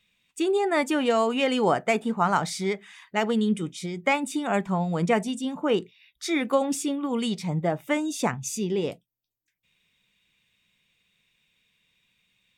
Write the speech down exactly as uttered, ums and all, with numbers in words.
今天呢，就由月丽我代替黄老师来为您主持单亲儿童文教基金会志工心路历程的分享系列。